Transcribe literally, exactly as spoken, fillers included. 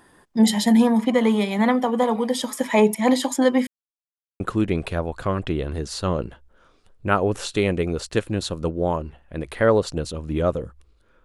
مش عشان هي مفيدة ليا، يعني أنا متعودة على وجود الشخص في حياتي، هل الشخص ده بيف... including Cavalcanti and his son, notwithstanding the stiffness of the one and the carelessness of the other.